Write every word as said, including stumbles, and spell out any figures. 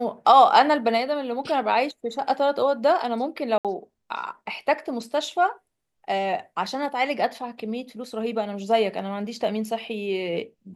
اه انا البني ادم اللي ممكن ابقى عايش في شقه ثلاث اوض، ده انا ممكن لو ع- احتجت مستشفى آه عشان اتعالج ادفع كميه فلوس رهيبه. انا مش زيك، انا ما عنديش تامين صحي